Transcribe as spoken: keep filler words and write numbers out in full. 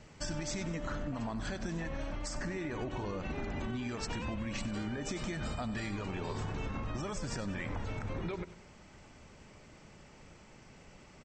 Собеседник на Манхэттене, в сквере около Нью-Йоркской публичной библиотеки Андрей Гаврилов. Здравствуйте, Андрей. Добрый